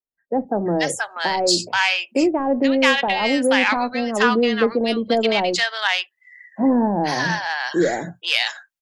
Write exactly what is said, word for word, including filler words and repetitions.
That's so much. That's so much. Like, like do we gotta do, do we gotta this? Do like, this? Are we really talking? Are we really talking? Are we really looking, are we at, really each looking at each other like, like yeah, yeah.